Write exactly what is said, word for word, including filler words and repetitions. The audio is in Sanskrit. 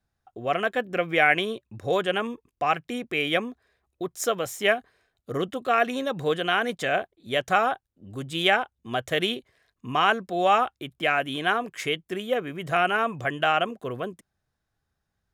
वर्णकद्रव्याणि, भोजनं, पार्टीपेयम्, उत्सवस्य, ऋतुकालीनभोजनानि च यथा गुजिया, मथरी, माल्पुआ इत्यादीनां क्षेत्रीयविविधानां भण्डारं कुर्वन्ति।